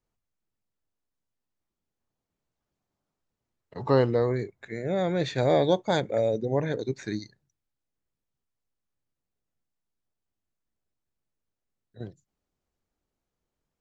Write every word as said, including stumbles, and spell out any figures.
وكايل لاوي اوكي، اه ماشي، اه اتوقع يبقى ديمار هيبقى توب ثلاثة.